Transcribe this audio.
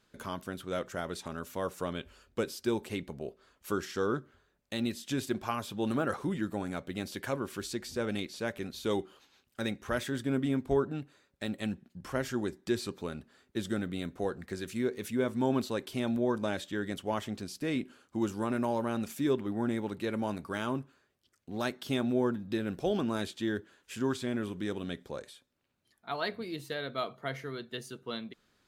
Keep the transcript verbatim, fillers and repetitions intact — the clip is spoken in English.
conference without Travis Hunter, far from it, but still capable for sure. And it's just impossible, no matter who you're going up against, to cover for six, seven, eight seconds. So I think pressure is going to be important, and, and pressure with discipline is going to be important. Because if you if you have moments like Cam Ward last year against Washington State, who was running all around the field, we weren't able to get him on the ground, like Cam Ward did in Pullman last year, Shedeur Sanders will be able to make plays. I like what you said about pressure with discipline.